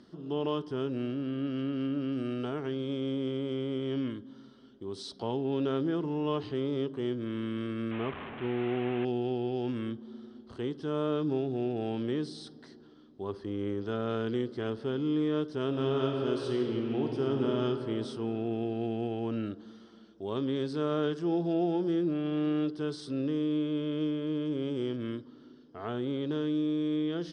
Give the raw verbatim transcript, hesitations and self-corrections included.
حضرة النعيم يسقون من رحيق مختوم ختامه مسك وفي ذلك فليتنافس المتنافسون ومزاجه من تسنيم عينا